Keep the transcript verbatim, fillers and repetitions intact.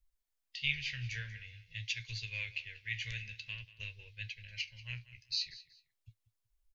Teams from Germany and Czechoslovakia rejoined the top level of international hockey this year.